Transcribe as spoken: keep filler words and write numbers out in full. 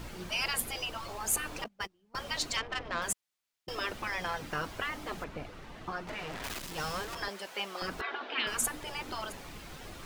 ಇದೇ ರಸ್ತೆಲಿರೋ ಹೊಸ ಕ್ಲಬ್ ಬದಿ ಒಂದಷ್ಟು ಜನರನ್ನ ಮಾಡ್ಕೊಳ್ಳೋಣ ಅಂತ ಪ್ರಯತ್ನ ಪಟ್ಟೆ. ಆದ್ರೆ ಯಾರು ನನ್ನ ಜೊತೆ ಮಾತಾಡೋಕೆ ಆಸಕ್ತಿನೇ ತೋರಿಸ್